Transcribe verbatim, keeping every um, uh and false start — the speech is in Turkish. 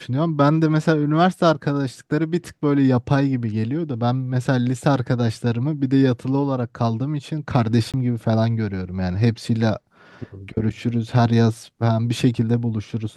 Düşünüyorum. Ben de mesela üniversite arkadaşlıkları bir tık böyle yapay gibi geliyor da ben mesela lise arkadaşlarımı bir de yatılı olarak kaldığım için kardeşim gibi falan görüyorum. Yani hepsiyle görüşürüz her yaz, ben bir şekilde buluşuruz.